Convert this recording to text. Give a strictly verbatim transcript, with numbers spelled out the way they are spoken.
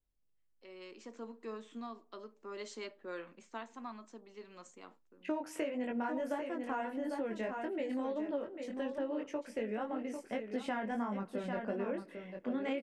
Ee, işte tavuk göğsünü al- alıp böyle şey yapıyorum. İstersen anlatabilirim nasıl yaptığımı. Çok sevinirim. Ben de Çok zaten sevinirim. Ben de tarifini zaten soracaktım. tarifini Benim oğlum da soracaktım. Benim çıtır oğlum tavuğu da çok çıtır seviyor tavuğu ama biz çok hep seviyor ama dışarıdan biz hep almak zorunda dışarıdan kalıyoruz. almak zorunda Bunun kalıyoruz. ev